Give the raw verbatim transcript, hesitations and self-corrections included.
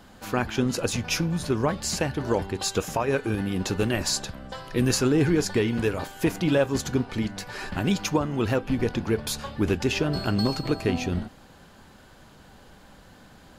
fractions as you choose the right set of rockets to fire Ernie into the nest. In this hilarious game there are fifty levels to complete, and each one will help you get to grips with addition and multiplication.